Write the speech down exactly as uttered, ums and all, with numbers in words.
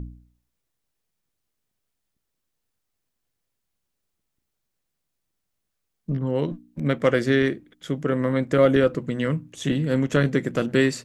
No, me parece supremamente válida tu opinión. Sí, hay mucha gente que tal vez